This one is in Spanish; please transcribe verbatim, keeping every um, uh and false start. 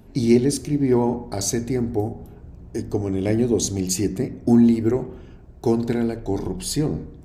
Y él escribió hace tiempo, eh, como en el año dos mil siete, un libro contra la corrupción.